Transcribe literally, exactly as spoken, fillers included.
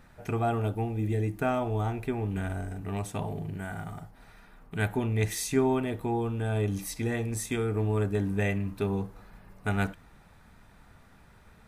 trovare una convivialità o anche un, non lo so, una, una connessione con il silenzio, il rumore del vento, la natura.